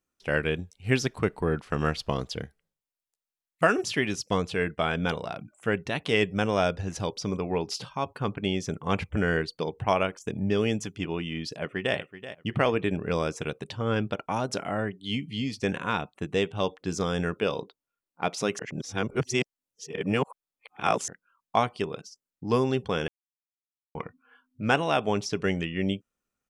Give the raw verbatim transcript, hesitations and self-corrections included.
Started, here's a quick word from our sponsor. Farnham Street is sponsored by MetaLab. For a decade, MetaLab has helped some of the world's top companies and entrepreneurs build products that millions of people use every day. Every day. You probably didn't realize it at the time, but odds are you've used an app that they've helped design or build. Apps like Oculus, Lonely Planet, and more. MetaLab wants to bring their unique